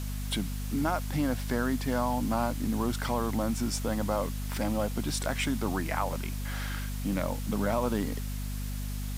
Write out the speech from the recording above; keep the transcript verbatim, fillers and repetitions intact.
to not paint a fairy tale, not in rose-colored lenses thing about family life, but just actually the reality. You know, the reality